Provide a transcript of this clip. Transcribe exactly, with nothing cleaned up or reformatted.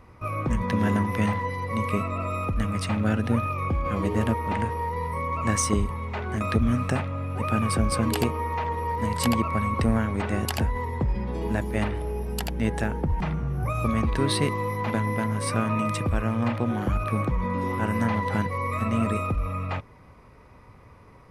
nagtumalang pa ni kay nangachimbar dun awidera pula lasi nagtumanta ni pano sonson ke nagchingi paling tuma awideta lapen neta komentu si bang bang ason ning ciparang lampu mapu karena mapan kaniri